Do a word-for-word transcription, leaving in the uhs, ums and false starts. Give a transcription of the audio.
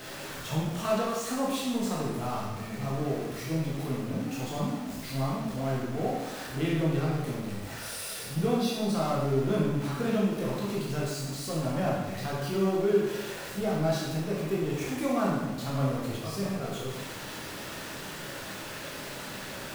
정파적 산업신문사들이다 라고 규정 짓고 있는 조선, 중앙, 동아일보, 매일경제, 한국경제 이런 신문사들은 박근혜 정부 때 어떻게 기사를 썼냐면 잘 기억을 이 안 나실 텐데 그때 이제 최경환 장관이 계셨어요. 그렇죠.